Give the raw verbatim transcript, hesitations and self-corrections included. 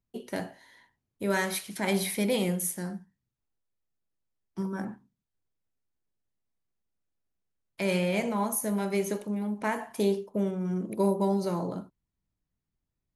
eu acho que faz diferença. Uma... É, nossa, uma vez eu comi um patê com gorgonzola.